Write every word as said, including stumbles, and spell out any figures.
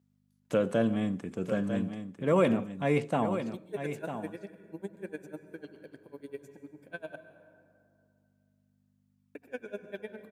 Totalmente, totalmente. Pero bueno, ahí estamos. Bueno, ahí estamos. Muy interesante el, el hobby este. Nunca.